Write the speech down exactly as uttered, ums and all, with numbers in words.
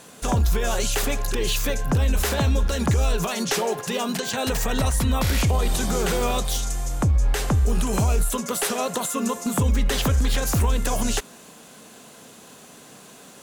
Und wer, ich fick dich, fick deine Fam und dein Girl, war ein Joke. Die haben dich alle verlassen, hab ich heute gehört. Und du heulst und bist hört, doch so Nuttensohn wie dich wird mich als Freund auch nicht